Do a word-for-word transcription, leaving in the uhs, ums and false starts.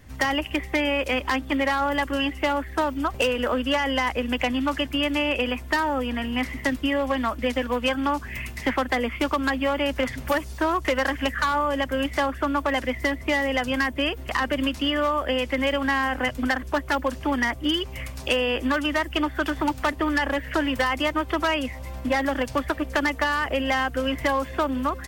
tales que se eh, han generado en la provincia de Osorno. El, hoy día la, el mecanismo que tiene el Estado, y en, el, en ese sentido, bueno, desde el gobierno se fortaleció con mayor eh, presupuesto, se ve reflejado en la provincia de Osorno con la presencia de la Bienat, ha permitido eh, tener una, re, una respuesta oportuna y eh, no olvidar que nosotros somos parte de una red solidaria en nuestro país. Ya los recursos que están acá en la provincia de Osorno